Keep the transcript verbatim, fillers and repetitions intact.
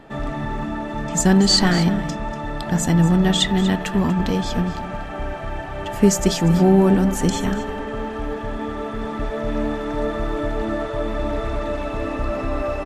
Die Sonne scheint, du hast eine wunderschöne Natur um dich und du fühlst dich wohl und sicher.